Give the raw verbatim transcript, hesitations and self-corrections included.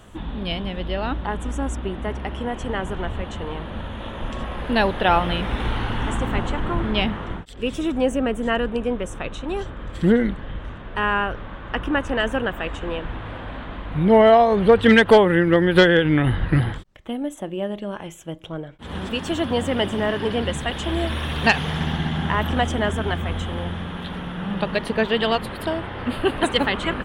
Nie, nevedela. A chcem sa spýtať, aký máte názor na fajčenie? Neutrálny. A ste fajčiarkou? Nie. Viete, že dnes je Medzinárodný deň bez fajčenia? Viem. A aký máte názor na fajčenie? No ja zatím nekouřím, tak mi to je jedno. K téme sa vyjadrila aj Svetlana. Viete, že dnes je Medzinárodný deň bez fajčenia? Ne. A aký máte názor na fajčenie? No, tak keď si každý dělá, co chce. Ste fajčiarka?